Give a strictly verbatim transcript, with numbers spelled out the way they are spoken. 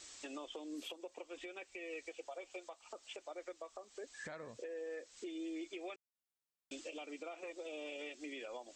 No, son, son dos profesiones que, que se parecen bastante, se parecen bastante. Claro. Eh, y, y bueno, el arbitraje es mi vida, vamos.